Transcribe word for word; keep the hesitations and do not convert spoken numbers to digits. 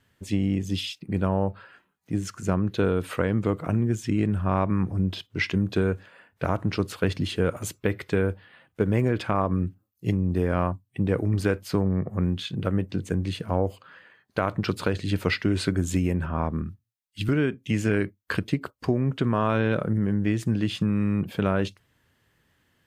sie sich genau dieses gesamte Framework angesehen haben und bestimmte datenschutzrechtliche Aspekte bemängelt haben in der, in der Umsetzung und damit letztendlich auch datenschutzrechtliche Verstöße gesehen haben. Ich würde diese Kritikpunkte mal im, im Wesentlichen vielleicht